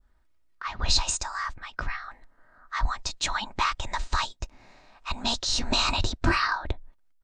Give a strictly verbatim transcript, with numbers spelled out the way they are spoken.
I wish I still have my crown. I want to join back in the fight and make humanity proud.